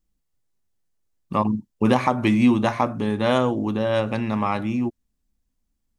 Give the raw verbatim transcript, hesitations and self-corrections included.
آه، وده حب دي وده حب ده وده غنى مع دي.